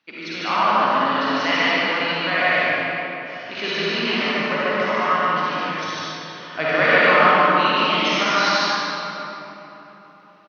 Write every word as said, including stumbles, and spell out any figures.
between all of them, and it was exactly what we pray. Because we need to have a great God who cares, a great God who we can trust.